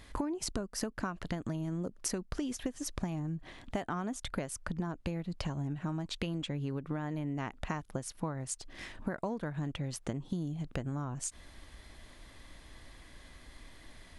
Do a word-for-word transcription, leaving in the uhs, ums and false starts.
Corny spoke so confidently and looked so pleased with his plan that honest Chris could not bear to tell him how much danger he would run in that pathless forest, where older hunters than he had been lost.